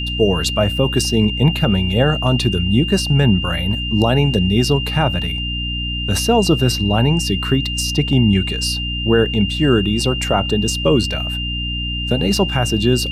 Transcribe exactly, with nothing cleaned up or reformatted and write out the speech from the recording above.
spores by focusing incoming air onto the mucous membrane lining the nasal cavity. The cells of this lining secrete sticky mucus, where impurities are trapped and disposed of. The nasal passages